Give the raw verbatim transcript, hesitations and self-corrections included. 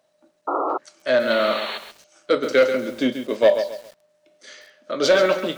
En uh, het betreffende tuut bevat. Nou, dan zijn we nog niet